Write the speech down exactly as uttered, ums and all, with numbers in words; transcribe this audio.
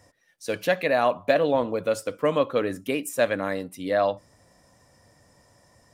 So check it out. Bet along with us. The promo code is Gate seven I N T L.